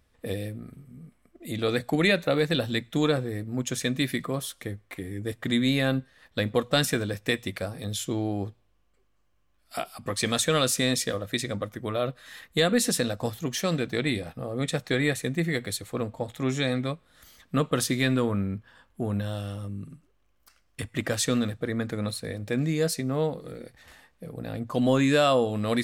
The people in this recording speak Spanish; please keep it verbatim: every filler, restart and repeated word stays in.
Eh, y lo descubrí a través de las lecturas de muchos científicos que, que describían la importancia de la estética en su aproximación a la ciencia o la física en particular, y a veces en la construcción de teorías, ¿no? Hay muchas teorías científicas que se fueron construyendo, no persiguiendo un, una explicación de un experimento que no se entendía, sino eh, una incomodidad o un horizonte